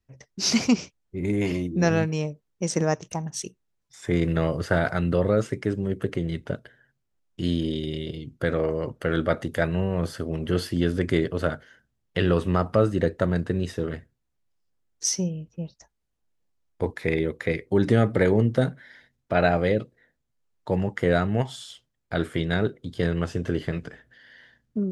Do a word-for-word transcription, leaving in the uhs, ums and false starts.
No lo Y niego, es el Vaticano, sí. sí, no, o sea, Andorra sé que es muy pequeñita y pero pero el Vaticano, según yo sí es de que, o sea, en los mapas directamente ni se ve. Sí, cierto. Ok, ok. Última pregunta para ver cómo quedamos al final y quién es más inteligente.